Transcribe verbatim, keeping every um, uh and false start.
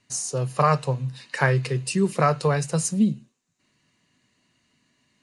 fraton, kaj ke tiu frato estas vi.